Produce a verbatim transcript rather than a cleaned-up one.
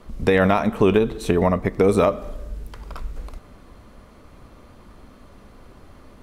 They are not included, so you want to pick those up.